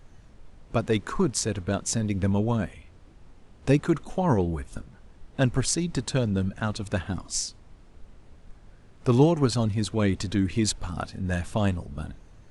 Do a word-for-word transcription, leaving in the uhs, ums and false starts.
But they could set about sending them away. They could quarrel with them and proceed to turn them out of the house. The Lord was on his way to do his part in their final ban.